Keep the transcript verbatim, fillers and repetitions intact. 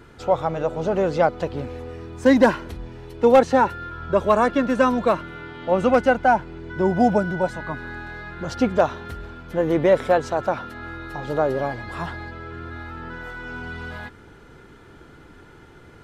څوخه مې د خو زه ډېر زیات ټکي صحیح ده ته ورشه د خوراک انتظام وکړه او زه به چېرته د اوبو بندوبست وکړم بس ټیک ده د دې بیګ خیال ساته او زه دا دې رالم ښه